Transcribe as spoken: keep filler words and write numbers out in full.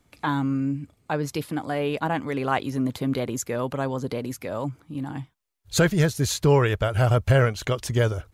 um, I was definitely, I don't really like using the term daddy's girl, but I was a daddy's girl, you know. Sophie has this story about how her parents got together.